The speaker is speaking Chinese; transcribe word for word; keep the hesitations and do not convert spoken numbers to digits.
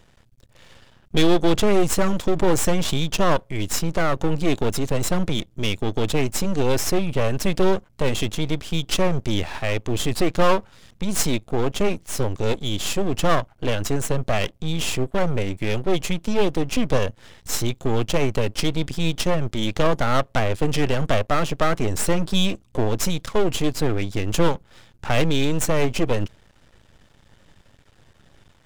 美国国债将突破三十一兆，与七大工业国集团相比，美国国债金额虽然最多，但是 G D P 占比还不是最高。比起国债总额以十五兆两千三百一十万美元位居第二的日本，其国债的 G D P 占比高达 百分之两百八十八点三一， 国际透支最为严重。排名在日本